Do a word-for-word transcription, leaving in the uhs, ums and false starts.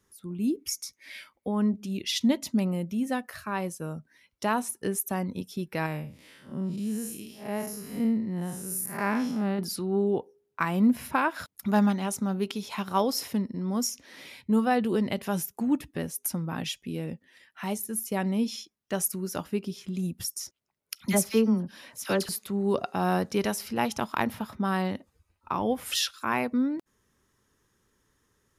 du liebst. Und die Schnittmenge dieser Kreise, das ist dein Ikigai. Und dieses Ikigai zu finden, das ist gar nicht so einfach, weil man erstmal wirklich herausfinden muss, nur weil du in etwas gut bist zum Beispiel, heißt es ja nicht, dass du es auch wirklich liebst. Deswegen solltest du äh, dir das vielleicht auch einfach mal aufschreiben